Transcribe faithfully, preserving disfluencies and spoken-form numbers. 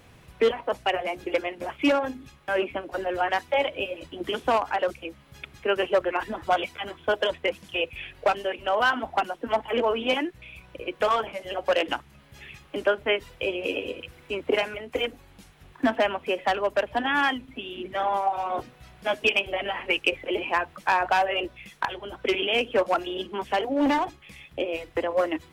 plazos para la implementación, no dicen cuándo lo van a hacer, eh, incluso a lo que creo que es lo que más nos molesta a nosotros es que cuando innovamos, cuando hacemos algo bien, eh, todo es el no por el no. Entonces, eh, sinceramente, no sabemos si es algo personal, si no no tienen ganas de que se les acaben algunos privilegios o amiguismos algunos, eh, pero bueno,